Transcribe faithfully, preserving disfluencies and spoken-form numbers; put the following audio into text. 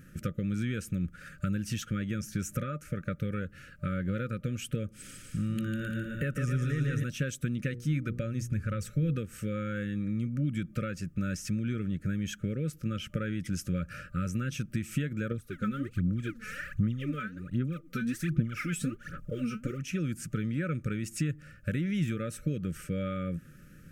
в таком известном аналитическом агентстве Stratfor, которые э, говорят о том, что э, это заявление означает, что никаких дополнительных расходов э, не будет тратить на стимулирование экономического роста наше правительство, а значит, эффект для роста экономики будет минимальным. И вот действительно Мишустин, он же поручил вице-премьерам провести ревизию расходов э,